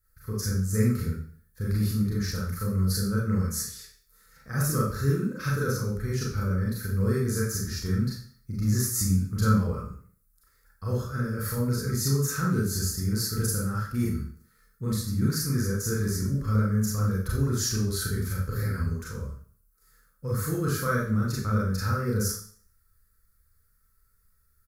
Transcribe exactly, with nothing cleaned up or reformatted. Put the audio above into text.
Prozent senken, verglichen mit dem Stand von neunzehnhundertneunzig. Erst im April hatte das Europäische Parlament für neue Gesetze gestimmt, die dieses Ziel untermauern. Auch eine Reform des Emissionshandelssystems wird es danach geben. Und die jüngsten Gesetze des E U-Parlaments waren der Todesstoß für den Verbrennermotor. Euphorisch feierten manche Parlamentarier das